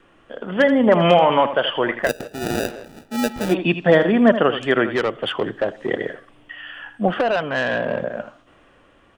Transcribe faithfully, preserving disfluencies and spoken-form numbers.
δεν είναι μόνο τα σχολικά κτίρια, είναι η περίμετρος γύρω-γύρω από τα σχολικά κτίρια. Μου φέρανε